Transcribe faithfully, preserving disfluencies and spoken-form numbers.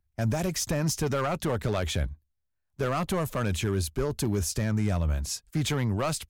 and that extends to their outdoor collection. Their outdoor furniture is built to withstand the elements, featuring rust